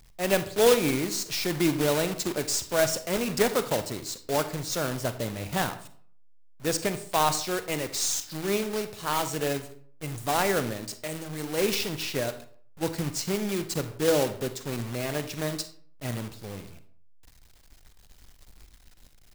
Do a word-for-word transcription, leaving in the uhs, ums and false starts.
and employees should be willing to express any difficulties or concerns that they may have. This can foster an extremely positive environment, and the relationship will continue to build between management and employee.